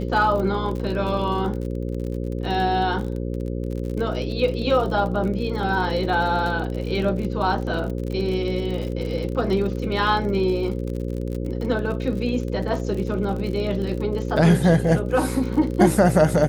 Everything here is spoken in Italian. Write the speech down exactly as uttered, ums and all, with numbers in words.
o no, però eh, no, io, io da bambina era, ero abituata e, e poi negli ultimi anni non le ho più viste, adesso ritorno a vederle, quindi è stato un ciclo proprio.